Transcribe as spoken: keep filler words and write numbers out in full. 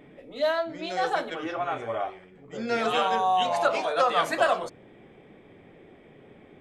みな皆さんにも言える話だからみんな痩せてる。生田とかだって痩せたらもう